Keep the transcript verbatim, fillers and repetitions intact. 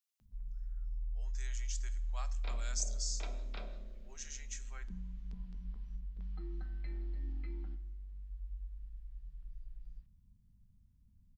Ontem a gente teve quatro palestras. Hoje a gente vai...